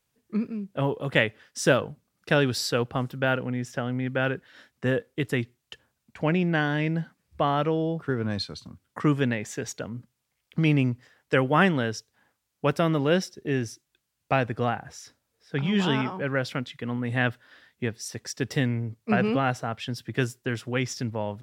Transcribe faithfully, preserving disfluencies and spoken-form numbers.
Mm-mm. Oh, okay. So Kelly was so pumped about it when he was telling me about it that it's a twenty-nine bottle Cruvinet system. Cruvinet system, meaning their wine list, what's on the list is by the glass. So oh, usually wow. at restaurants you can only have you have six to ten by mm-hmm. the glass options because there's waste involved